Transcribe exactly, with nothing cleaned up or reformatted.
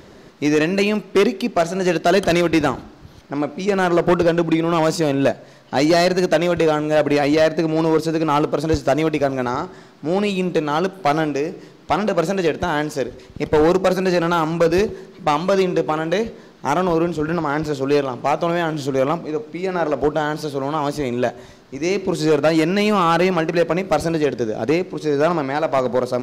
இது ரெண்டையும் பெருக்கி பர்சன்டேஜ் எடுத்தாலே தனி வட்டி தான். நம்ம பிஎன்ஆரில் போட்டு கண்டுபிடிக்கணும்னு அவசியம் இல்லை. ஐயாயிரத்துக்கு தனி வட்டி காணுங்க, அப்படி ஐயாயிரத்துக்கு மூணு வருஷத்துக்கு நாலு பர்சன்டேஜ் தனி வட்டி காணுங்கன்னா மூணு இன்ட்டு நாலு பன்னெண்டு, பன்னெண்டு பர்சன்டேஜ் எடுத்தால் ஆன்சர். இப்போ ஒரு பர்சன்டேஜ் என்னென்னா ஐம்பது, இப்போ ஐம்பது இன்ட்டு பன்னெண்டு அறநூறுன்னு சொல்லிட்டு நம்ம ஆன்சர் சொல்லிடலாம். பார்த்தோன்னே ஆன்சர் சொல்லிடலாம். இதை பிஎன்ஆரில் போட்டு ஆன்சர் சொல்லணும்னு அவசியம் இல்லை. இதே ப்ரொசீஜர் தான் என்னையும் ஆரையும் மல்டிப்ளை பண்ணி பர்சன்டேஜ் எடுத்தது. அதே ப்ரொசீஜர் தான் நம்ம மேலே பார்க்க போகிற சம்.